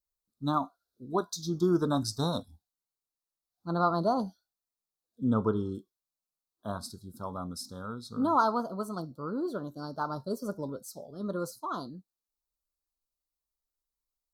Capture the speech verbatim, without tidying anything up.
Now, what did you do the next day? What about my day? Nobody asked if you fell down the stairs? Or... No, I wasn't, it wasn't like bruised or anything like that. My face was like a little bit swollen, but it was fine.